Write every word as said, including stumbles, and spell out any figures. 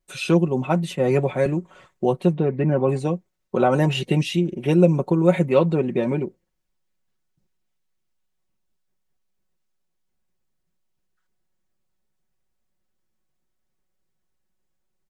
في الشغل ومحدش هيعجبه حاله، وهتفضل الدنيا بايظه، والعمليه مش هتمشي غير لما كل واحد يقدر اللي بيعمله.